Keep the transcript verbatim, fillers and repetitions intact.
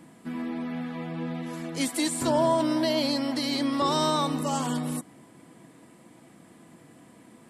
Ist die Sonne in die Mond warf.